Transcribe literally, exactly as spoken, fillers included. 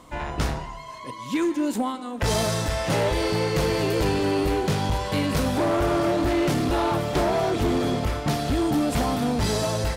and you just wanna work. Hey, is the world enough for you? You just wanna work.